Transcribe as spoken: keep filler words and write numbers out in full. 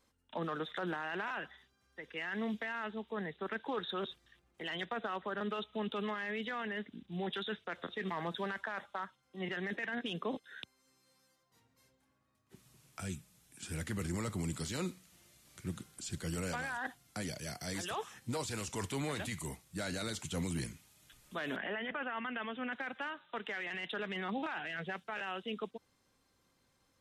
o no los traslada a la A D E. Se quedan un pedazo con estos recursos. El año pasado fueron dos punto nueve billones, muchos expertos firmamos una carta, inicialmente eran cinco. Ay, ¿será que perdimos la comunicación? Creo que se cayó la llamada. Ah, ya, ya, ahí está. No, se nos cortó un momentico, ya, ya la escuchamos bien. Bueno, el año pasado mandamos una carta porque habían hecho la misma jugada, habían separado cinco puntos.